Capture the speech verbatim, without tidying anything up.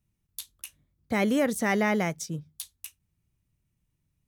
Taliyar ta lalace.